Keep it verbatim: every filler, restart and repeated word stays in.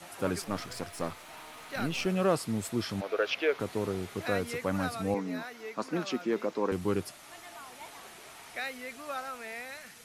остались в наших сердцах. Еще не раз мы услышим о дурачке, который пытается поймать молнию, о смельчаке, который борется